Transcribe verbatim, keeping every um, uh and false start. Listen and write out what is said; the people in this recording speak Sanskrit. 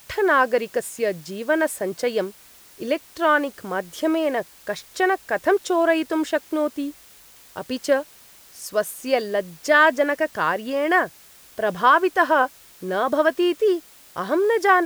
ज्येष्ठनागरिकस्य जीवनसञ्चयम् इलेक्ट्रानिक् माध्यमेन कश्चन कथं चोरयितुं शक्नोति, अपि च स्वस्य लज्जाजनककार्येण प्रभावितः न भवतीति अहं न जाने।